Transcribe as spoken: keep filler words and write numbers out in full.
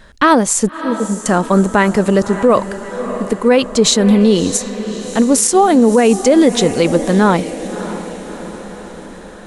Alice had seated herself on the bank of a little brook, with the great dish on her knees, and was sawing away diligently with the knife.